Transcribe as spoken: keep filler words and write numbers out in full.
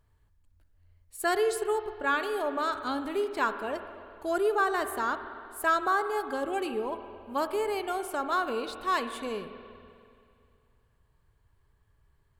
સરિસૃપ પ્રાણીઓમાં આંધળી ચાકળ, કોરીવાલા સાપ, સામાન્ય ગરોળીઓ વગેરેનો સમાવેશ થાય છે.